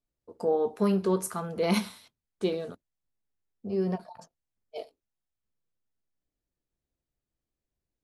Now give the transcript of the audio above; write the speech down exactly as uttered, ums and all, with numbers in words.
こう、ポイントを掴んでっていうのいうな感じで。